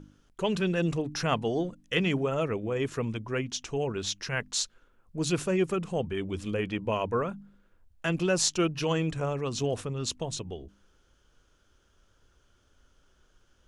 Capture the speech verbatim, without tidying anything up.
Continental travel, anywhere away from the great tourist tracts, was a favoured hobby with Lady Barbara, and Leicester joined her as often as possible.